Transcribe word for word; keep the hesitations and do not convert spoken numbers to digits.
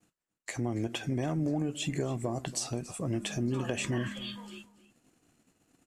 Kann man mit mehrmonatiger Wartezeit auf einen Termin rechnen?